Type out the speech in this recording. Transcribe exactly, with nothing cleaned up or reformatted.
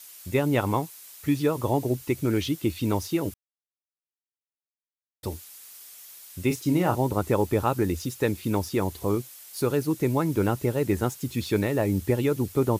Dernièrement, plusieurs grands groupes technologiques et financiers ont destiné à rendre interopérables les systèmes financiers entre eux. Ce réseau témoigne de l'intérêt des institutionnels à une période où peu d'entreprises